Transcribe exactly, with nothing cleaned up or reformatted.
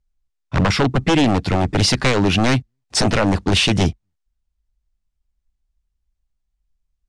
Обошел по периметру, не пересекая лыжней центральных площадей.